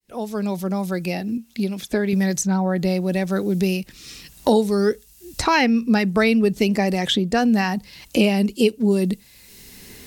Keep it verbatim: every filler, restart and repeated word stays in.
over and over and over again, you know, thirty minutes, an hour a day, whatever it would be, over time, my brain would think I'd actually done that, and it would